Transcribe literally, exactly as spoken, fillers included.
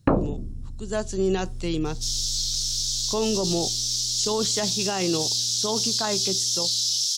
も複雑になっています。今後も消費者被害の早期解決と